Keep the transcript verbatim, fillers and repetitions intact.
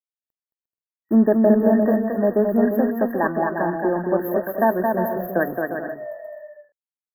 Independientes, Medellín se proclama campeón por sexta vez en su historia.